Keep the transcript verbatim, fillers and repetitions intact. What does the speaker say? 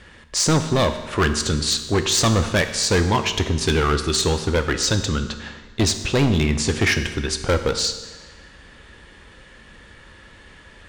Self-love, for instance, which some affect so much to consider as the source of every sentiment, is plainly insufficient for this purpose.